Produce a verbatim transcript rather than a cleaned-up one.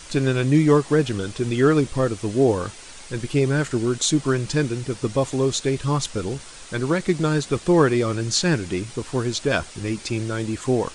in a New York regiment in the early part of the war, and became afterward superintendent of the Buffalo State Hospital and a recognized authority on insanity before his death in eighteen ninety-four.